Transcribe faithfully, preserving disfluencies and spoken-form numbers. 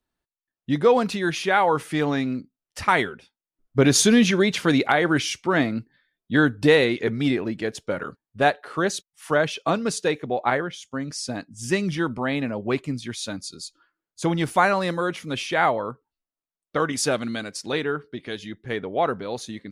You go into your shower feeling tired, but as soon as you reach for the Irish Spring, your day immediately gets better. That crisp, fresh, unmistakable Irish Spring scent zings your brain and awakens your senses. So when you finally emerge from the shower, thirty-seven minutes later, because you pay the water bill so you can